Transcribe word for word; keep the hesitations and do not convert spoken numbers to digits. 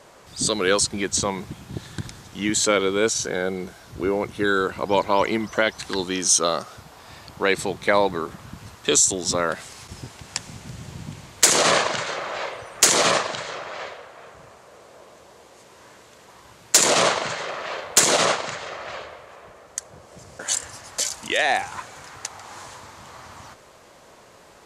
somebody else can get some use out of this, and we won't hear about how impractical these uh, rifle caliber pistols are. Yeah!